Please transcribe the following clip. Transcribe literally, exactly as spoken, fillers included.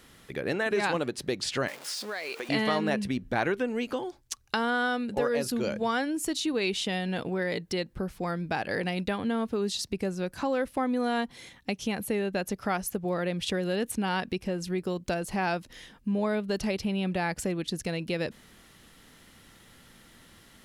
good. And that is yeah. one of its big strengths. Right. But you and found that to be better than Regal? Um, there or was one situation where it did perform better, and I don't know if it was just because of a color formula. I can't say that that's across the board. I'm sure that it's not, because Regal does have more of the titanium dioxide, which is going to give it